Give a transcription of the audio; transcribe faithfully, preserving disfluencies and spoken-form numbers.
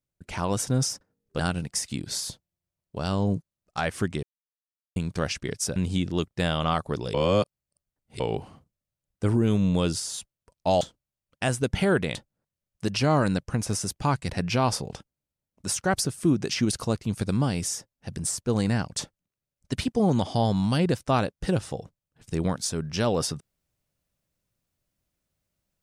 or callousness, but not an excuse. Well, I forgive you, King Thrushbeard said, and he looked down awkwardly. Uh, oh. The room was all as the pair danced. The jar in the princess's pocket had jostled. The scraps of food that she was collecting for the mice had been spilling out. The people in the hall might have thought it pitiful if they weren't so jealous of